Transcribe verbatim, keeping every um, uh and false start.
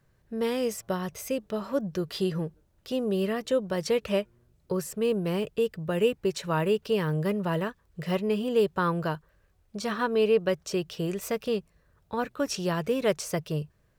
मैं इस बात से बहुत दुखी हूँ कि मेरा जो बजट है उसमें मैं एक बड़े पिछवाड़े के आँगन वाला घर नहीं ले पाऊँगा जहाँ मेरे बच्चे खेल सकें और कुछ यादें रच सकें।